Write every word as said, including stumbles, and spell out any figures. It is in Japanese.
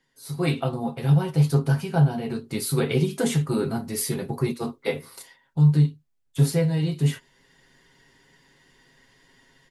すごい、あの、選ばれた人だけがなれるっていう、すごいエリート職なんですよね、僕にとって。本当に、女性のエリート職